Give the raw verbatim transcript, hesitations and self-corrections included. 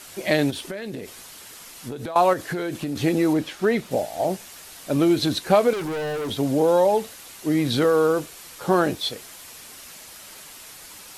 and spending. The dollar could continue its free fall and lose its coveted role as a world reserve currency.